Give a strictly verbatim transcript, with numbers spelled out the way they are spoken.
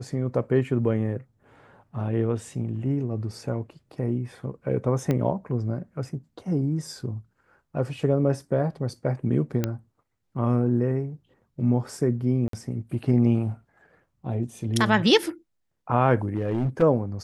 assim, no tapete do banheiro. Aí eu assim, Lila do céu, o que que é isso? Aí eu tava sem óculos, né? Eu assim, que é isso? Aí eu fui chegando mais perto, mais perto, míope, né? Aí eu olhei um morceguinho, assim, pequenininho. Aí eu disse, Tava Lila, vivo? ah, guria, aí então, eu não